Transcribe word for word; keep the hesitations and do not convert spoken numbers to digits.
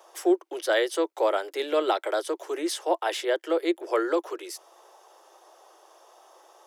फूट उंचायेचो कोरांतिल्लो लांकडाचो खुरीस हो आशियांतलो एक व्हडलो खुरीस.